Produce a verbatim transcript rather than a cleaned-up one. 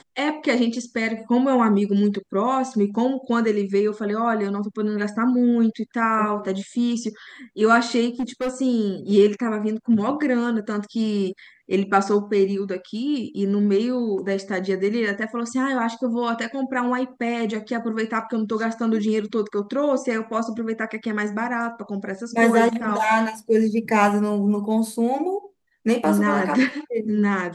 É porque a gente espera que, como é um amigo muito próximo, e como quando ele veio, eu falei, olha, eu não tô podendo gastar muito e tal, tá difícil. Eu achei que, tipo assim, e ele tava vindo com maior grana, tanto que ele passou o período aqui, e no meio da estadia dele, ele até falou assim, ah, eu acho que eu vou até comprar um iPad aqui, aproveitar, porque eu não tô gastando o dinheiro todo que eu trouxe, aí eu posso aproveitar que aqui é mais barato pra comprar essas Mas coisas e tal. ajudar nas coisas de casa, no, no consumo, nem passou pela Nada, cabeça dele. nada.